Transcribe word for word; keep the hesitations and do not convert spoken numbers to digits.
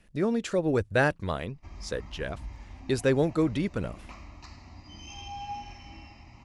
"The only trouble with that mine," said Jeff, "is they won't go deep enough."